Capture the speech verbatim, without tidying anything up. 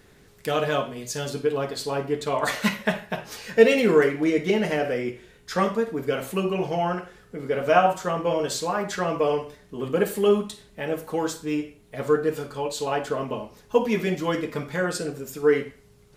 God help me, it sounds a bit like a slide guitar. At any rate, we again have a trumpet, we've got a flugelhorn, we've got a valve trombone, a slide trombone, a little bit of flute, and of course the ever difficult slide trombone. Hope you've enjoyed the comparison of the three.